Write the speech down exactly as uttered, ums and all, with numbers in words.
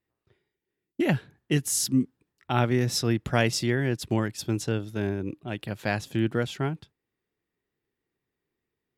Yeah, it's m- obviously pricier. It's more expensive than like a fast food restaurant.